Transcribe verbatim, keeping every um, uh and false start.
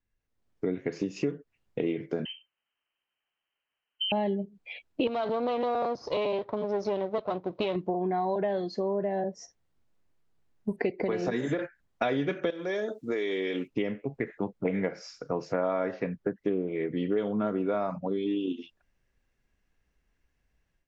el ejercicio e irte. Vale. Y más o menos, eh, como sesiones de cuánto tiempo, una hora, dos horas, ¿o qué Pues ahí, crees? de- ahí depende del tiempo que tú tengas. O sea, hay gente que vive una vida muy